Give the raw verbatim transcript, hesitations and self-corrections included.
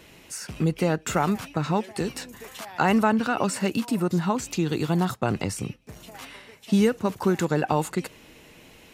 mit der Trump behauptet, Einwanderer aus Haiti würden Haustiere ihrer Nachbarn essen. Hier popkulturell aufgegriffen